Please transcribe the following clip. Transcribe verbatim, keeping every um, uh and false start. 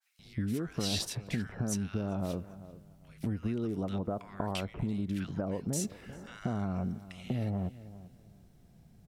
year for us in terms of we've really leveled up our community development, um, and